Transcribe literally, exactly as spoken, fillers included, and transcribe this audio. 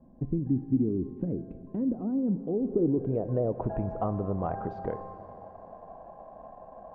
I think this video is fake, and I am also looking at nail clippings under the microscope.